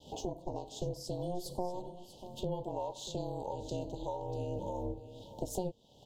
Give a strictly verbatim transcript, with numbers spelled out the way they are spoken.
to a collection senior squad. If you want to watch who I did the Halloween on the same